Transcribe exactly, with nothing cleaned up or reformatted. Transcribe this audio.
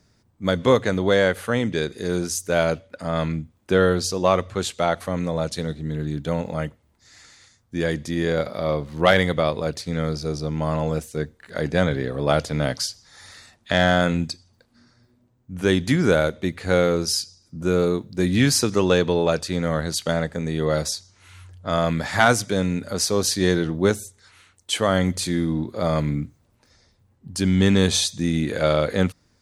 My book and the way I framed it is that um, there's a lot of pushback from the Latino community who don't like the idea of writing about Latinos as a monolithic identity or Latinx. And they do that because the the use of the label Latino or Hispanic in the U S um, has been associated with trying to um, diminish the uh, influence